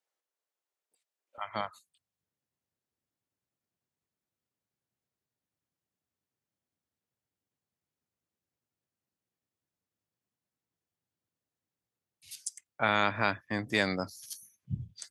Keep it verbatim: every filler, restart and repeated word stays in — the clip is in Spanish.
Ajá. Ajá, entiendo.